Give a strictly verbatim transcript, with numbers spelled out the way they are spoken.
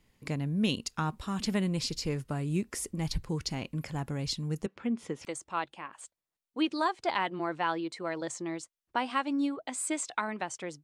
going to meet are part of an initiative by Yux Net-a-Porter in collaboration with the Princes. This podcast. We'd love to add more value to our listeners by having you assist our investors